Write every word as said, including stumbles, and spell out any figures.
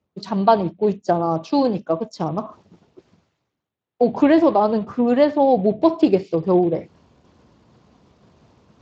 잠바는 입고 있잖아. 추우니까. 그렇지 않아? 어, 그래서 나는 그래서 못 버티겠어, 겨울에.